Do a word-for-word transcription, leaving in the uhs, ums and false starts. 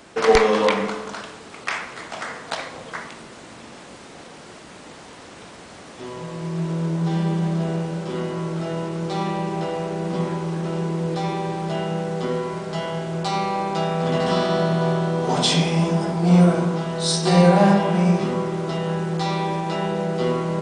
Watching the mirror stare at me.